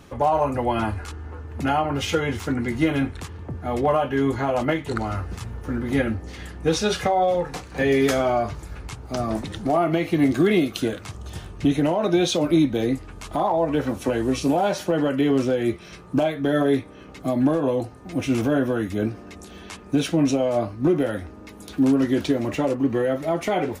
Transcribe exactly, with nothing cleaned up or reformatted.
a bottling the wine. Now I'm going to show you from the beginning uh, what I do, how to make the wine from the beginning. This is called a uh, uh, wine making ingredient kit. You can order this on eBay. I order different flavors. The last flavor I did was a blackberry uh, Merlot, which is very, very good. This one's uh, blueberry. It's really good too. I'm going to try the blueberry. I've, I've tried it before.